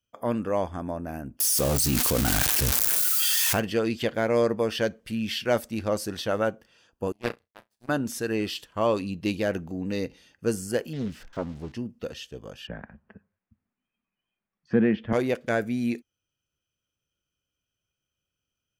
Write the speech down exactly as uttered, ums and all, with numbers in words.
آن را همانند سازی کند. هر جایی که قرار باشد پیشرفتی حاصل شود باید من سرشت هایی دگرگونه و ضعیف هم وجود داشته باشد. سرشت های قوی